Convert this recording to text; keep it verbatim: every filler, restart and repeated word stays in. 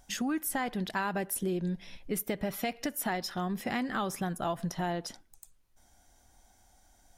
Schulzeit und Arbeitsleben ist der perfekte Zeitraum für einen Auslandsaufenthalt.